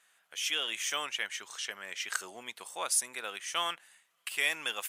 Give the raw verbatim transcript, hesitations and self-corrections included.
השיר הראשון שהם, שהם שחררו מתוכו, הסינגל הראשון, כן מרפא